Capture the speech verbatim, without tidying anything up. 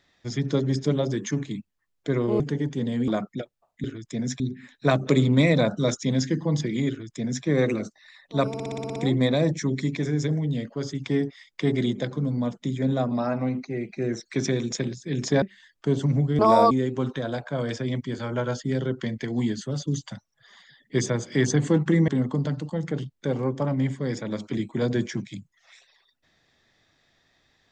No sé si tú has visto las de Chucky, pero gente que tiene vi- la, la- tienes que, la primera, las tienes que conseguir, tienes que verlas. La Oh, primera de Chucky, que es ese muñeco así que, que grita con un martillo en la mano y que, que, es, que se, él, se, él se- pero es un juguete la no, vida y voltea la cabeza y empieza a hablar así de repente. Uy, eso asusta. Esas, ese fue el primer, primer contacto con el que- terror para mí, fue esas, las películas de Chucky.